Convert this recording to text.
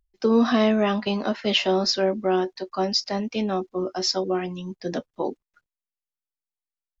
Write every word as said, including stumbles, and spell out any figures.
Two high-ranking officials were brought to Constantinople as a warning to the Pope.